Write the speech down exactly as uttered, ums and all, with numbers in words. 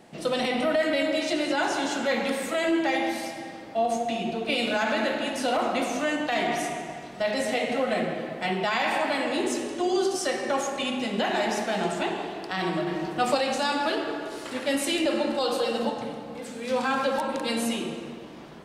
So when heterodont dentition is asked, you should write different types of teeth. Okay, in rabbit the teeth are of different types. That is heterodont. And diphodont means two set of teeth in the lifespan of an animal. Now for example, you can see in the book also, in the book, if you have the book you can see.